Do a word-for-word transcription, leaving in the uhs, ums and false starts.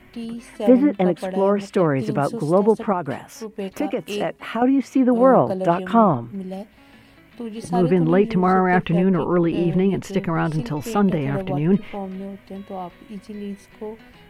Visit and explore stories about global progress. Tickets at how do you see the world dot com. Move in late tomorrow afternoon or early evening and stick around until Sunday afternoon.